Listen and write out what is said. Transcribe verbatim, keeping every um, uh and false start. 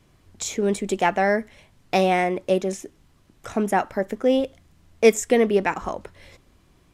two and two together and it just comes out perfectly, it's going to be about hope.